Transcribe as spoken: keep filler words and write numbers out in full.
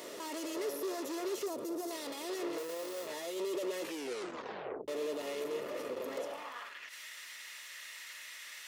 अरे नहीं ना सोच रही हूँ शॉपिंग को लाना है मैंने है ही नहीं करना की